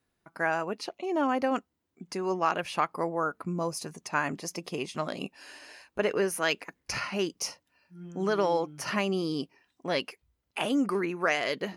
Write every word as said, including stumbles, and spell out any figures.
chakra, which, you know, I don't do a lot of chakra work most of the time, just occasionally. But it was like a tight, mm. little, tiny, like angry red